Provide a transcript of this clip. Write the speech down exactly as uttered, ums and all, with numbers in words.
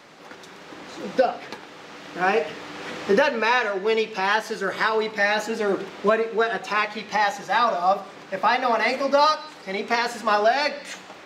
So duck, right? It doesn't matter when he passes or how he passes or what, what attack he passes out of. If I know an ankle duck and he passes my leg,